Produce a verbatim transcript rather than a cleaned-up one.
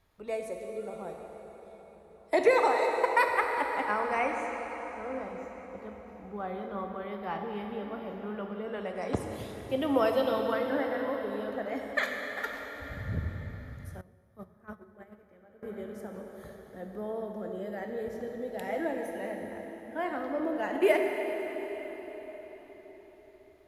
বুলি আহিছে কিন্তু নহয় এটোই হয় আও গাইস আও গাইস এটা বুৱাৰী নবৰে গা ধুই আহি এব হেন্দুৰ লবলৈ ললে গাইস কিন্তু মই যে নবৰে নহয় এটা মই শুই উঠা দে সব হাহু মাই কেতিয়াবা ভিডিঅ'টো চাব ব ভনিয়ে গা ধুই আহিছিলে তুমি গায়ে ধুই আহিছিলা হয় হাহু মই গা ধুই